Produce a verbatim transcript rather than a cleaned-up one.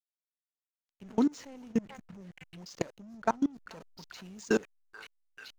In unzähligen Übungen muss der Umgang mit der Prothese